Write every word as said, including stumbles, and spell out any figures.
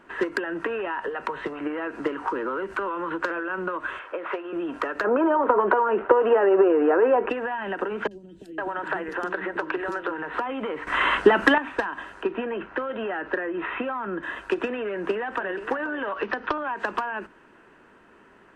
se plantea la posibilidad del juego. De esto vamos a estar hablando enseguidita. También le vamos a contar una historia de Bedia. Bedia queda en la provincia de Buenos Aires, Buenos Aires, son trescientos kilómetros de Buenos Aires. La plaza que tiene historia, tradición, que tiene identidad para el pueblo, está toda tapada